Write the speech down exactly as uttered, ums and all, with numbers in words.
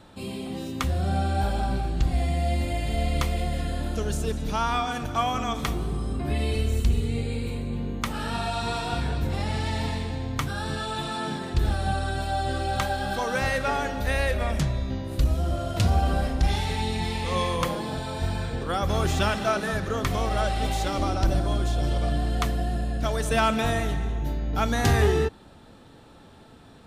To receive power and honor. Receive power and honor. Forever and ever. Forever. Oh. Rabo Shanda Lebro Kora Shabala Lebo Shabala. Can we say amen? Amen.